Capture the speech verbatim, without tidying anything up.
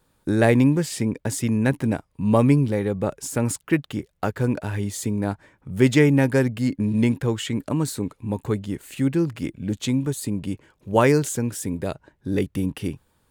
ꯂꯥꯏꯅꯤꯡꯕꯁꯤꯡ ꯑꯁꯤ ꯅꯠꯇꯅ ꯃꯃꯤꯡ ꯂꯩꯔꯕ ꯁꯪꯁꯀ꯭ꯔꯤꯠꯀꯤ ꯑꯈꯪ ꯑꯍꯩꯁꯤꯡꯅ ꯕꯤꯖꯌꯅꯒꯔꯒꯤ ꯅꯤꯡꯊꯧꯁꯤꯡ ꯑꯃꯁꯨꯡ ꯃꯈꯣꯏꯒꯤ ꯐ꯭ꯌꯨꯗꯜꯒꯤ ꯂꯨꯆꯤꯡꯕꯁꯤꯡꯒꯤ ꯋꯥꯌꯦꯜꯁꯪꯁꯤꯡꯗ ꯂꯩꯇꯦꯡꯈꯤ꯫